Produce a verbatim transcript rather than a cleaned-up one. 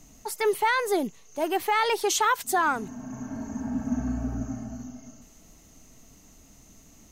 Aus dem Fernsehen, der gefährliche Schafzahn.